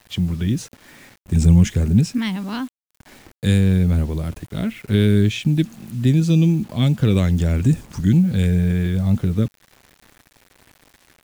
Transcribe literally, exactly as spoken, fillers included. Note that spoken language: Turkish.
için buradayız. Deniz Hanım hoş geldiniz. Merhaba. E, merhabalar tekrar. E, şimdi Deniz Hanım Ankara'dan geldi bugün. E, Ankara'da